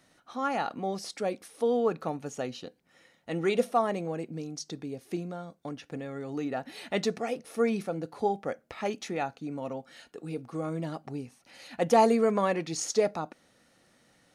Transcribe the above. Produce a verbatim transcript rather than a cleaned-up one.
higher, more straightforward conversation, and redefining what it means to be a female entrepreneurial leader and to break free from the corporate patriarchy model that we have grown up with. A daily reminder to step up